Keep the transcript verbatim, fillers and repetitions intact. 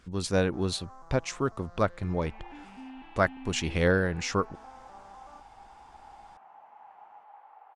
was that it was a patchwork of black and white. Black bushy hair and short